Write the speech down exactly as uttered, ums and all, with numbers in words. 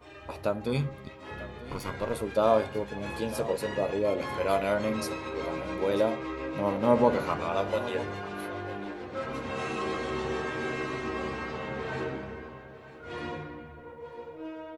bastante. Presentó resultados y estuvo como un quince por ciento arriba de lo esperado en earnings, que también vuela. No, no me puedo quejar, la verdad, buen día.